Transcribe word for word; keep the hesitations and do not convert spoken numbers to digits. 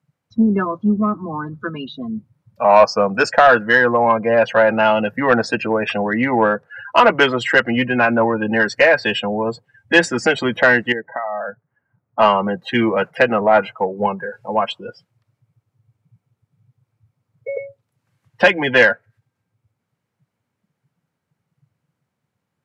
Let me know if you want more information. Awesome. This car is very low on gas right now, and if you were in a situation where you were on a business trip and you did not know where the nearest gas station was, this essentially turns your car um, into a technological wonder. Now watch this. Take me there.